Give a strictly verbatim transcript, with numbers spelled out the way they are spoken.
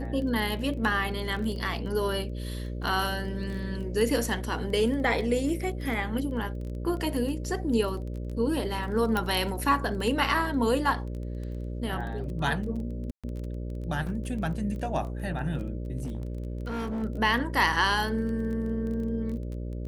marketing này, viết bài này, làm hình ảnh rồi uh, giới thiệu sản phẩm đến đại lý khách hàng, nói chung là có cái thứ rất nhiều thứ để làm luôn, mà về một phát tận mấy mã mới lận. Nên là À, bán bán chuyên bán trên TikTok à hay là bán ở cái gì? Ờ, bán cả